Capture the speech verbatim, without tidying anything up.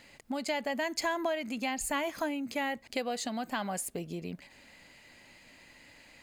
مجدداً چند بار دیگر سعی خواهیم کرد که با شما تماس بگیریم.